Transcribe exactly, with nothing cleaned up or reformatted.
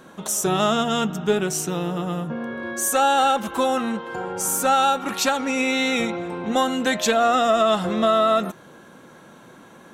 مقصد برسم. صبر کن صبر کمی مانده که احمد